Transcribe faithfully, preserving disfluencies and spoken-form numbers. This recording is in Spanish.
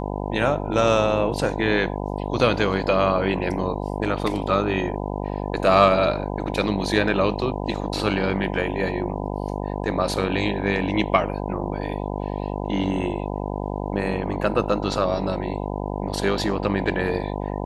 Mira, la, o sea, es que justamente hoy estaba viniendo de la facultad y estaba escuchando música en el auto y justo salió de mi playlist ahí un temazo de, Lin- de Linkin Park, ¿no? Me- y me, me encanta tanto esa banda a mí. No sé o si vos también tenés